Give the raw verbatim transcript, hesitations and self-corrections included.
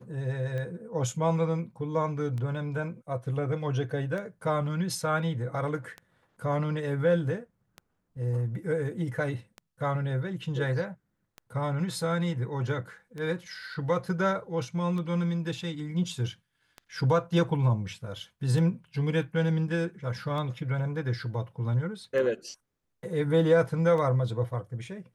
Ee, Osmanlı'nın kullandığı dönemden hatırladığım Ocak ayda Kanuni Sani'ydi. Aralık Kanuni Evvel de e, bir- e, ilk ay Kanuni Evvel, ikinci Evet. ayda Kanuni Sani'ydi. Ocak. Evet, Şubat'ı da Osmanlı döneminde şey ilginçtir. Şubat diye kullanmışlar. Bizim Cumhuriyet döneminde, ya şu anki dönemde de Şubat kullanıyoruz. Evet. Evveliyatında var mı acaba farklı bir şey?